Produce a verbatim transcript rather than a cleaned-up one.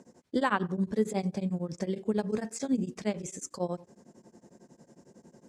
L'album presenta inoltre le collaborazioni di Travis Scott.